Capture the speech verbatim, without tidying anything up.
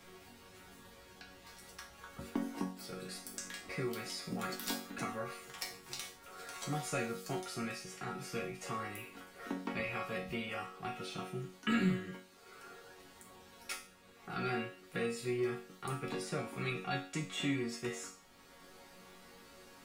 So just peel this white cover off. I must say the box on this is absolutely tiny. They have it the uh, iPod Shuffle. And then there's the uh, iPod itself. I mean, I did choose this